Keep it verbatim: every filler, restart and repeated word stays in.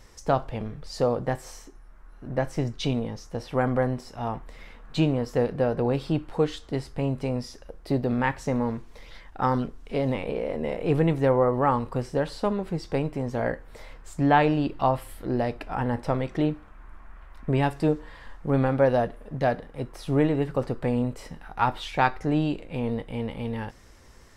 stop him. So that's that's his genius. That's Rembrandt's uh, genius. The, the the way he pushed these paintings to the maximum, um, and, and even if they were wrong, because there's some of his paintings are slightly off, like anatomically. We have to remember that that it's really difficult to paint abstractly in in in a